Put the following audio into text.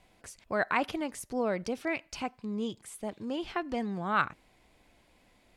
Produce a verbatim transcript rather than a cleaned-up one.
where I can explore different techniques that may have been lost.